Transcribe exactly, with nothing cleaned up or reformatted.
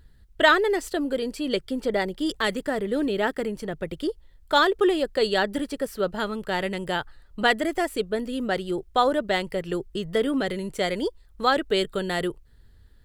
ప్రాణనష్టం గురించి లెక్కించడానికి అధికారులు నిరాకరించినప్పటికీ, కాల్పుల యొక్క యాదృచ్ఛిక స్వభావం కారణంగా భద్రతా సిబ్బంది మరియు పౌర బ్యాంకర్లు ఇద్దరూ మరణించారని వారు పేర్కొన్నారు.